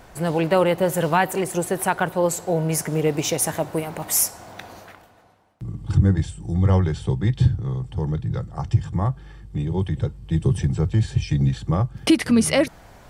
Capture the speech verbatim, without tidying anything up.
ზნებული და ორი ათას რვა წლის რუსეთ-საქართველოს ომის გმირების შესახებ გვიამბობს. ხმების უმრავლესობით თორმეტიდან ათი ხმა მიიღო ტიტო ცინცაძის შინისმა. თითქმის ერთ